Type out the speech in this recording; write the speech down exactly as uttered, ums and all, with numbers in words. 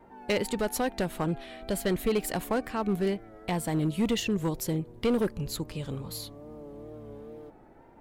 Er ist überzeugt davon, dass wenn Felix Erfolg haben will, er seinen jüdischen Wurzeln den Rücken zukehren muss.